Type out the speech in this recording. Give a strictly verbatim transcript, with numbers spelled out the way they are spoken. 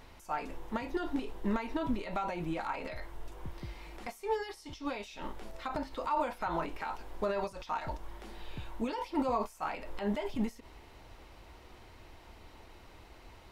side might not be might not be a bad idea either. A similar situation happened to our family cat when I was a child. We let him go outside and then he disappeared.